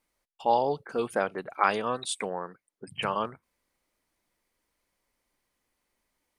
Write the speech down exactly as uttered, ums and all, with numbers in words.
Hall co-founded Ion Storm with John